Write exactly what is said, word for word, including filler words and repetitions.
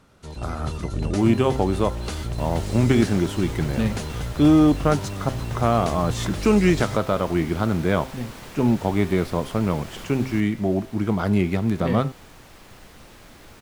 아 그렇군요. 오히려 거기서 어, 공백이 생길 수도 있겠네요. 네. 그 프란츠 카프카 어, 실존주의 작가다라고 얘기를 하는데요. 네. 좀 거기에 대해서 설명을. 실존주의 뭐 우리가 많이 얘기합니다만. 네.